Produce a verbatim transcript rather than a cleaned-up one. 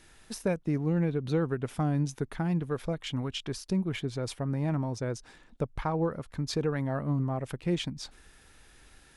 Notice that the learned observer defines the kind of reflection which distinguishes us from the animals as the power of considering our own modifications.